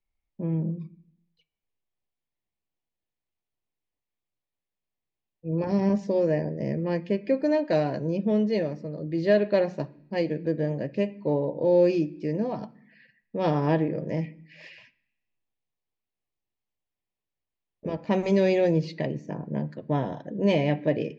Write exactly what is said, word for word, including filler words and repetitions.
うん。まあ、そうだよね。まあ、結局なんか、日本人はそのビジュアルからさ、入る部分が結構多いっていうのは、まあ、あるよね。まあ、髪の色にしかりさ、なんかまあ、ね、やっぱり、